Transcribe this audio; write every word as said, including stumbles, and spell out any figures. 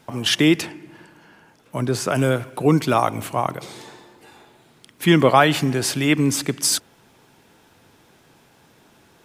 steht. Und es ist eine Grundlagenfrage. In vielen Bereichen des Lebens gibt es